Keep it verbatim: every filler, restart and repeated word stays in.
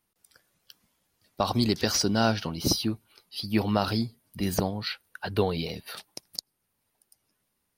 Parmi les personnages dans les cieux figurent Marie, des anges, Adam et Ève.